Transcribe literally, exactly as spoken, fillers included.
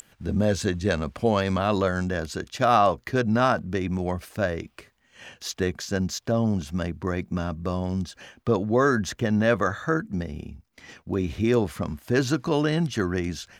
The message in a poem I learned as a child could not be more fake. Sticks and stones may break my bones, but words can never hurt me. We heal from physical injuries